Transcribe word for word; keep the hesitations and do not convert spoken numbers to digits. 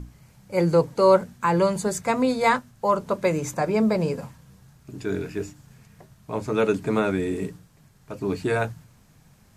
el doctor Alonso Escamilla, ortopedista. Bienvenido. Muchas gracias. Vamos a hablar del tema de patología